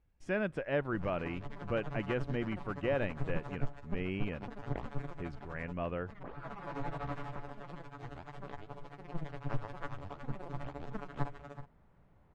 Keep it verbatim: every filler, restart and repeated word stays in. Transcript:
sent it to everybody, but I guess maybe forgetting that, you know, me and his grandmother.